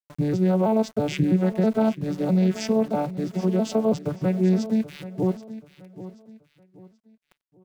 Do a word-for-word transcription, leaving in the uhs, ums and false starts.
Nézd a választási éveket, átnézd a névsort, átnézd, hogy a szavaztak megnézni, ott, ott, ott.